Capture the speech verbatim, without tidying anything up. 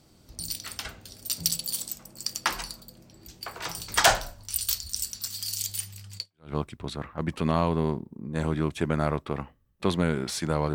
Veľký pozor, aby to náhodou nehodil tebe na rotor. To sme si dávali